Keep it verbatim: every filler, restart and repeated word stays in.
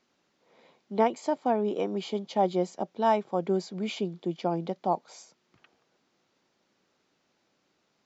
Night Safari admission charges apply for those wishing to join the talks